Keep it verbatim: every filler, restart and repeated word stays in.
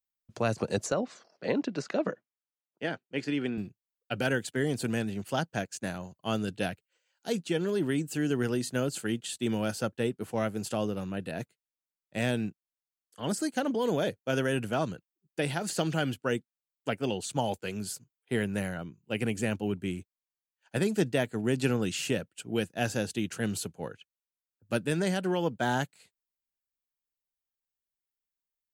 plasma itself and to discover. Yeah, makes it even a better experience when managing Flatpaks now on the deck. I generally read through the release notes for each SteamOS update before I've installed it on my deck, and honestly kind of blown away by the rate of development. They have sometimes break like little small things here and there. Um, like an example would be, I think the deck originally shipped with S S D trim support, but then they had to roll it back.